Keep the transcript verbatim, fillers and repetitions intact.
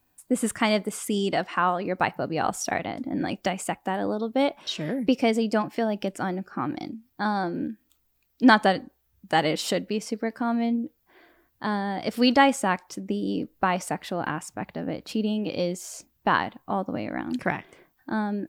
this is kind of the seed of how your biphobia all started, and like dissect that a little bit. Sure. Because I don't feel like it's uncommon. Um, not that that it should be super common. Uh, if we dissect the bisexual aspect of it, cheating is bad all the way around. Correct. Um,